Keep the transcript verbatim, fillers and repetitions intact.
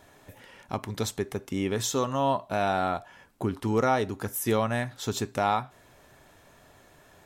appunto aspettative, sono uh, cultura, educazione, società.